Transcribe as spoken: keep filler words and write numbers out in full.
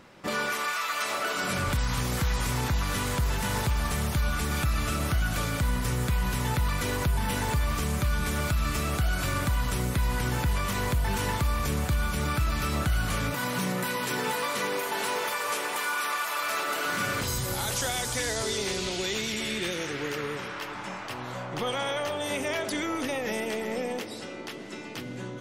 Carrying the weight of the world, but I only have two hands.